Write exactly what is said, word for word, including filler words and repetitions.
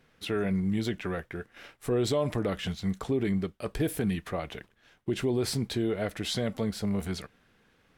and music director for his own productions, including the Epiphany Project, which we'll listen to after sampling some of his